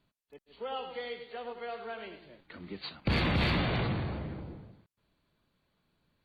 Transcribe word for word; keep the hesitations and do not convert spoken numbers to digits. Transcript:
The twelve gauge double-barreled Remington. Come get some.